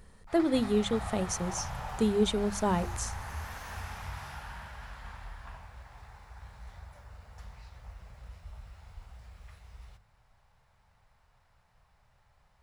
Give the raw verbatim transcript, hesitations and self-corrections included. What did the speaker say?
There were the usual faces, the usual sights.